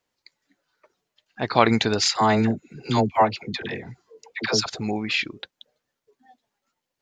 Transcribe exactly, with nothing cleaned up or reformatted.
According to the sign, no parking today, because of the movie shoot.